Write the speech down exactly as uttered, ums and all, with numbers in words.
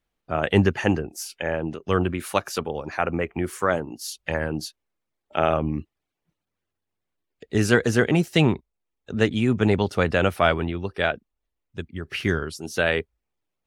uh, independence and learn to be flexible and how to make new friends. And um, is there is there anything that you've been able to identify when you look at the, your peers and say,